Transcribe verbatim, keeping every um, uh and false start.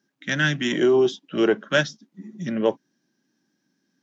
Can I be used to request invocation?